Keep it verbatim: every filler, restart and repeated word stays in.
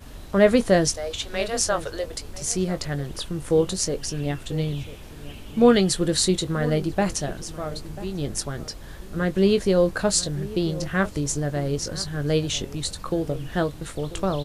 On every Thursday she made herself at liberty to see her tenants from four to six in the afternoon. Mornings would have suited my lady better, as far as convenience went, and I believe the old custom had been to have these levées, as her ladyship used to call them, held before twelve.